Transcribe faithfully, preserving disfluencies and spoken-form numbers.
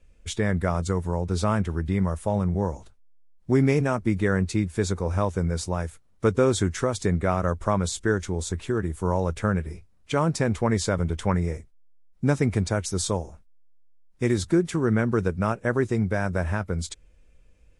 understand God's overall design to redeem our fallen world. We may not be guaranteed physical health in this life, but those who trust in God are promised spiritual security for all eternity. John ten twenty-seven to twenty-eight. Nothing can touch the soul. It is good to remember that not everything bad that happens to